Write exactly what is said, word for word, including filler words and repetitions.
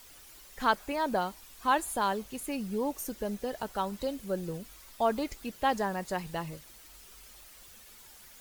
ਖਾਤਿਆਂ ਦਾ ਹਰ ਸਾਲ ਕਿਸੇ ਯੋਗ ਸੁਤੰਤਰ ਅਕਾਊਂਟੈਂਟ ਵੱਲੋਂ ਆਡਿਟ ਕੀਤਾ ਜਾਣਾ ਚਾਹੀਦਾ ਹੈ।